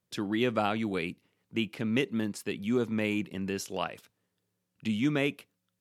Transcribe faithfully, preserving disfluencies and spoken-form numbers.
to reevaluate the commitments that you have made in this life. Do you make